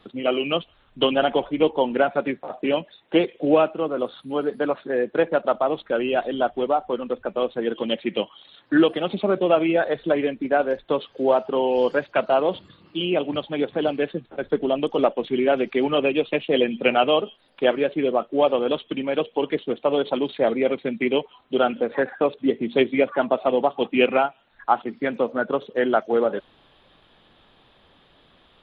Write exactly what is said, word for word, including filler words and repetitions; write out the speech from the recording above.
mil alumnos, donde han acogido con gran satisfacción que cuatro de los nueve de los eh, trece atrapados que había en la cueva fueron rescatados ayer con éxito. Lo que no se sabe todavía es la identidad de estos cuatro rescatados y algunos medios tailandeses están especulando con la posibilidad de que uno de ellos es el entrenador que habría sido evacuado de los primeros porque su estado de salud se habría resentido durante estos dieciséis días que han pasado bajo tierra a seiscientos metros en la cueva de